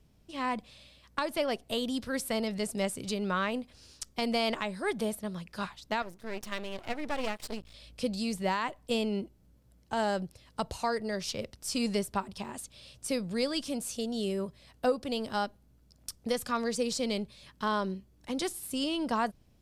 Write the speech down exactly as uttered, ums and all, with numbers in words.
had, I would say like eighty percent of this message in mind. And then I heard this and I'm like, gosh, that was great timing. And everybody actually could use that in a, a partnership to this podcast to really continue opening up this conversation and, um, and just seeing God